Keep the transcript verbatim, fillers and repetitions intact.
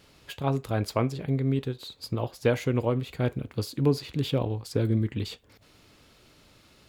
Straße dreiundzwanzig angemietet. Das sind auch sehr schöne Räumlichkeiten, etwas übersichtlicher, aber sehr gemütlich.